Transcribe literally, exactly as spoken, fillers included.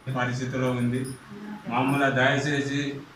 పరిస్థితిలో ఉంది. మమ్మల్ని దయచేసి